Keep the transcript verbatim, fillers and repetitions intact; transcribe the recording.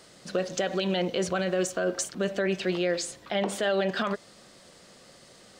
With Deb Lingman is one of those folks with thirty-three years. And so in conversation